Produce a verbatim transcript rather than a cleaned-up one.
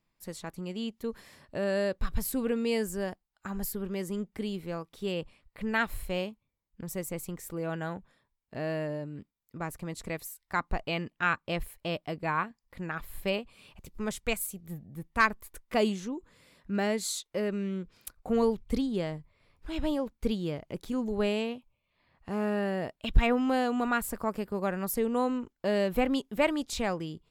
não sei se já tinha dito. Uh, pá, para sobremesa, há uma sobremesa incrível que é Knafe, não sei se é assim que se lê ou não, uh, basicamente escreve-se K N A F E H, Knafe, é tipo uma espécie de, de tarte de queijo, mas um, com aletria. Não é bem aletria, aquilo é... Uh, epá, é uma, uma massa qualquer que eu agora não sei o nome, uh, vermi, vermicelli,